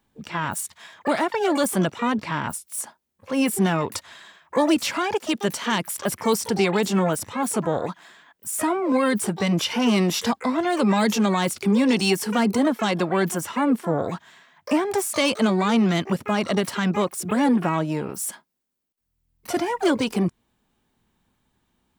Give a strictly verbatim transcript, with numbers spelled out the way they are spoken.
cast, wherever you listen to podcasts. Please note, while we try to keep the text as close to the original as possible, some words have been changed to honor the marginalized communities who've identified the words as harmful, and to stay in alignment with Bite at a Time Books' brand values. Today we'll be con-